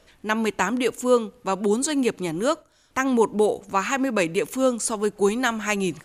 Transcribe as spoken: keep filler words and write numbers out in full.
năm mươi tám địa phương và bốn doanh nghiệp nhà nước, tăng một bộ và hai mươi bảy địa phương so với cuối năm hai nghìn